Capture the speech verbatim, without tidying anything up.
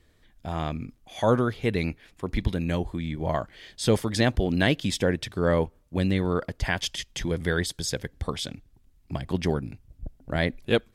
um, harder hitting for people to know who you are. So, for example, Nike started to grow when they were attached to a very specific person, Michael Jordan, right? Yep.